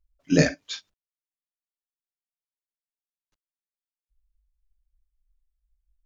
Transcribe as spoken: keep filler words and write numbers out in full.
leapt.